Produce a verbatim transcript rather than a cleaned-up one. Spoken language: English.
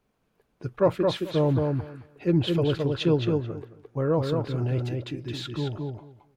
The profits from "Hymns for Little Children" were also donated to this school.